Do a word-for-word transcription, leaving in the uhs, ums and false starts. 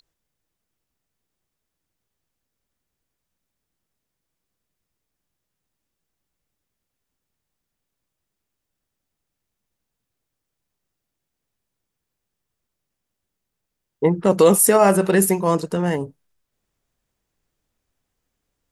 Então, tô ansiosa por esse encontro também.